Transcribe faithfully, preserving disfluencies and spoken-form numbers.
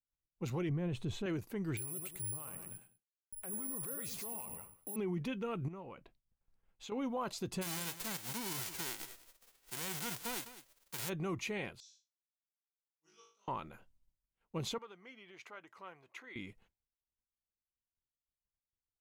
was what he managed to say with fingers and lips combined. And we were very strong, only we did not know it. So we watched the ten men attack Boomer's tree. It had a good fight, but had no chance. We looked on. When some of the meat eaters tried to climb the tree,